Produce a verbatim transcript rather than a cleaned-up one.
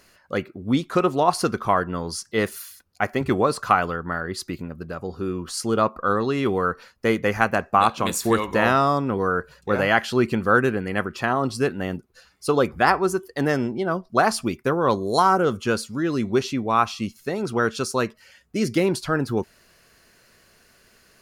like we could have lost to the Cardinals if I think it was Kyler Murray, speaking of the devil, who slid up early, or they, they had that botch on fourth down, or where yeah. they actually converted and they never challenged it. And then, so like that was it. And then, you know, last week there were a lot of just really wishy-washy things where it's just like these games turn into a